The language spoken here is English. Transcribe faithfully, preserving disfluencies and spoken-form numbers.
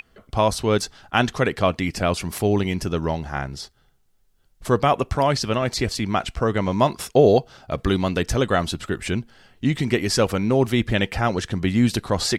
passwords and credit card details from falling into the wrong hands. For about the price of an I T F C Match Programme a month or a Blue Monday Telegram subscription, you can get yourself a NordVPN account which can be used across